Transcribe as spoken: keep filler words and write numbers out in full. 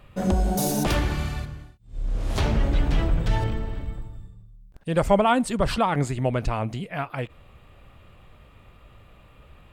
In der Formel eins überschlagen sich momentan die Ereignisse.